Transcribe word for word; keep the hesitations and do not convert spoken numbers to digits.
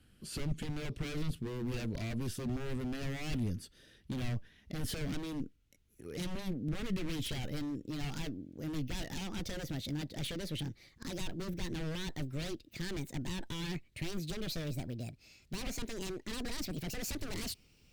some female presence where we have obviously more of a male audience, you know, and so, I mean, and we wanted to reach out, and, you know, I, when we got, I'll, I'll tell you this much, and I, I shared this with Sean, I got, we've gotten a lot of great comments about our transgender series that we did. That was something, and I'll be honest with you folks, that was something that I